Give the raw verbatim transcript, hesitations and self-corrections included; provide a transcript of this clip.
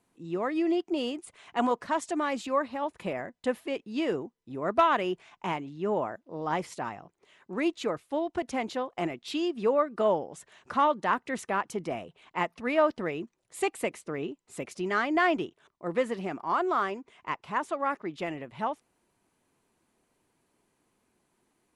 your unique needs and will customize your health care to fit you, your body, and your lifestyle. Reach your full potential and achieve your goals. Call Doctor Scott today at three oh three, six six three, six nine nine oh or visit him online at Castle Rock Regenerative Health.